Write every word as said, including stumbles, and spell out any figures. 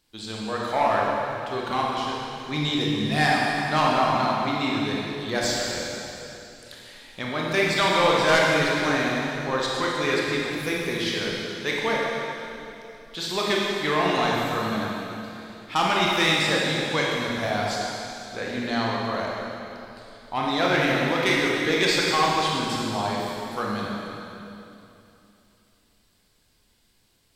and work hard to accomplish it. We need it now. No, no, no. We needed it yesterday. And when things don't go exactly as planned or as quickly as people think they should, they quit. Just look at your own life for a minute. How many things have you quit in the past that you now regret? On the other hand, look at your biggest accomplishments in life for a minute.